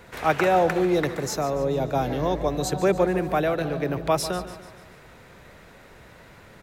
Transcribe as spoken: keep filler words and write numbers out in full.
Ha quedado muy bien expresado hoy acá, ¿no? Cuando se puede poner en palabras lo que nos pasa,